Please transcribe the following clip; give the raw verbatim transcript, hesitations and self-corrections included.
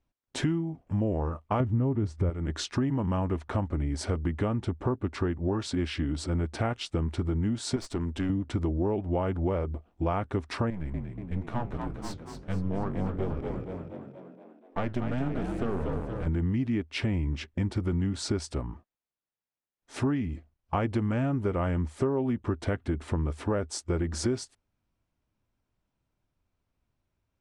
Two, more, I've noticed that an extreme amount of companies have begun to perpetrate worse issues and attach them to the new system due to the World Wide Web, lack of training, incompetence, and more inability. I demand a thorough and immediate change into the new system. Three, I demand that I am thoroughly protected from the threats that exist